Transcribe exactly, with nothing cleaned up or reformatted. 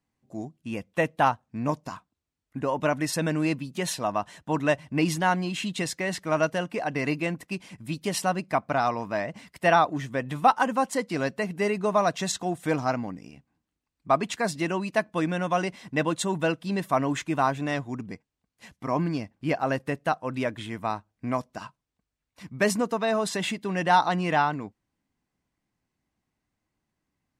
je teta Nota. Doopravdy se jmenuje Vítězslava, podle nejznámější české skladatelky a dirigentky Vítězslavy Kaprálové, která už ve dvaceti dvou letech dirigovala Českou filharmonii. Babička s dědou ji tak pojmenovali, neboť jsou velkými fanoušky vážné hudby. Pro mě je ale teta odjakživa nota. Bez notového sešitu nedá ani ránu.